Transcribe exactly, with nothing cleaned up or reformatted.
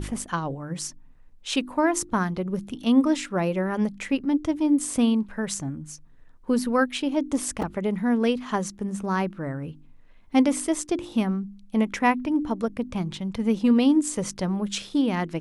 office hours, she corresponded with the English writer on the treatment of insane persons, whose work she had discovered in her late husband's library, and assisted him in attracting public attention to the humane system which he advocated.